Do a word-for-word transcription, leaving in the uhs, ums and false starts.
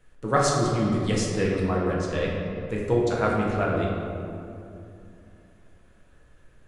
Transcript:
The rascals knew that yesterday was my rent day. They thought to have me cleverly.